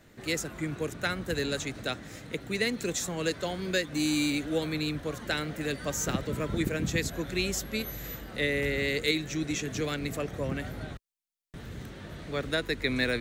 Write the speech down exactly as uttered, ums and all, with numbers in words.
La chiesa più importante della città e qui dentro ci sono le tombe di uomini importanti del passato, fra cui Francesco Crispi e, e il giudice Giovanni Falcone. Guardate che meraviglia!